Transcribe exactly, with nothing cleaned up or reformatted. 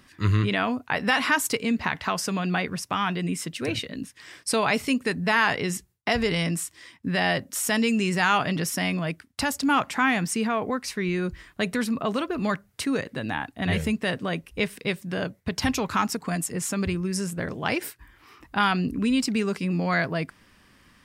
Mm-hmm. You know, I, that has to impact how someone might respond in these situations. Okay. So I think that that is evidence that sending these out and just saying like, test them out, try them, see how it works for you. Like there's a little bit more to it than that. And yeah. I think that like if if the potential consequence is somebody loses their life, um, we need to be looking more at like,